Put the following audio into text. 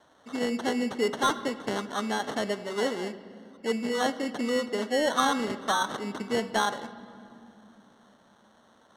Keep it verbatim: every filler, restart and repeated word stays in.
If you intended to attack the camp on that side of the river, it would be likely to move their whole army across and to give battle.